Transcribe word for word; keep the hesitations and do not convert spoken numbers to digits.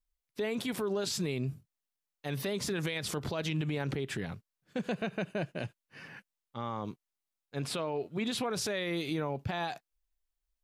thank you for listening, and thanks in advance for pledging to me on Patreon. um, and so we just want to say, you know, Pat,